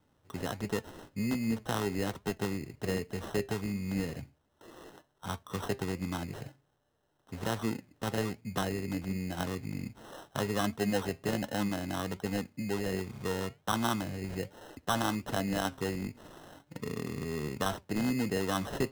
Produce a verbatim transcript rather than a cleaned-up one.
aby to nestalo viac pre, pre, pre svetový mier, ako svetové vnímanie. Zrazu padajú bariéry medzi národmi. A že vám ten, že ten element, alebo ten bude v Paname, že Panamčania, ktorí vás príjmu, že vám